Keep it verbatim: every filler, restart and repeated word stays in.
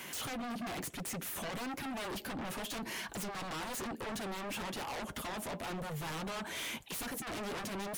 Schreibung nicht mehr explizit fordern kann, weil ich könnte mir vorstellen, also ein normales Unternehmen schaut ja auch drauf, ob ein Bewerber, ich sage jetzt mal in die Unternehmens